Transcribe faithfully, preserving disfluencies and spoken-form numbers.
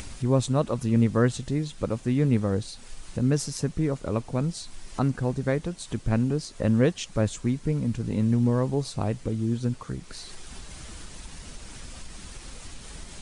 He was not of the universities, but of the universe, the Mississippi of eloquence, uncultivated, stupendous, enriched by sweeping into the innumerable side bayous and creeks.